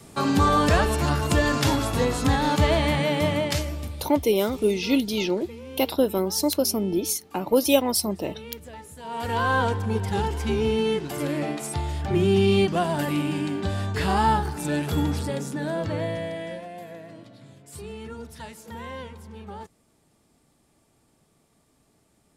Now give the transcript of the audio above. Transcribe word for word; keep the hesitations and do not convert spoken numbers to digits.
trente et un rue Jules Dijon, quatre-vingts cent soixante-dix à Rosières-en-Santerre.